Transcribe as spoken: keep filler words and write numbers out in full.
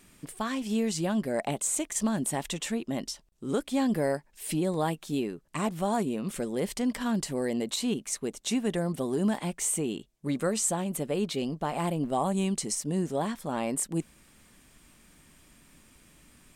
Five years younger at six months after treatment. Look younger, feel like you. Add volume for lift and contour in the cheeks with Juvederm Voluma X C. Reverse signs of aging by adding volume to smooth laugh lines with